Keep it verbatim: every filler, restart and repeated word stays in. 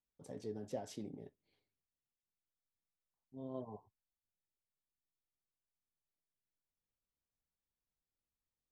在这段假期里面。哦，